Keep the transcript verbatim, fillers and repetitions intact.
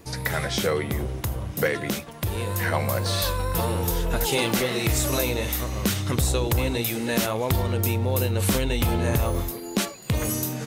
to kind of show you, baby, how much. I can't really explain it. I'm so into you now. I wanna be more than a friend of you now.